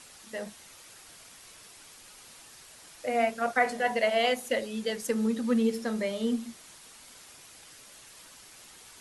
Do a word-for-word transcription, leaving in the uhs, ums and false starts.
Então, é, aquela parte da Grécia ali deve ser muito bonito também.